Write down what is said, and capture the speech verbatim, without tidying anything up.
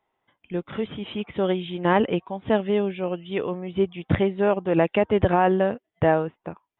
Le crucifix original est conservé aujourd'hui au musée du Trésor de la cathédrale d'Aoste.